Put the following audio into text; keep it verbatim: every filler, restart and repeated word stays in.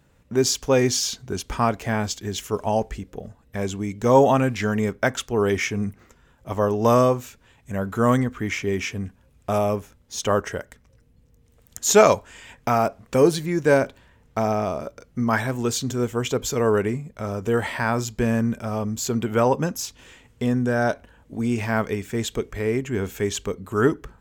This place, this podcast, is for all people as we go on a journey of exploration of our love and our growing appreciation of Star Trek. So, uh, those of you that uh, might have listened to the first episode already, uh, there has been um, some developments in that we have a Facebook page, we have a Facebook group.